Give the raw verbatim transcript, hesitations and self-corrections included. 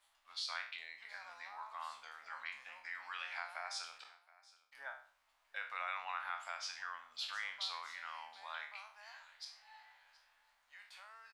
a side gig, and then they work on their, their main thing. They really half-ass it at the yeah. But I don't want to half-ass it here on the stream, so you know, like